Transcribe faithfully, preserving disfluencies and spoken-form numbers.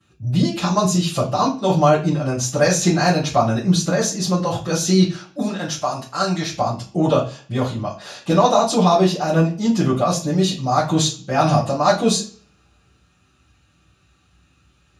Wie kann man sich verdammt nochmal in einen Stress hineinentspannen? Im Stress ist man doch per se unentspannt, angespannt oder wie auch immer. Genau dazu habe ich einen Interviewgast, nämlich Markus Bernhard. Der Markus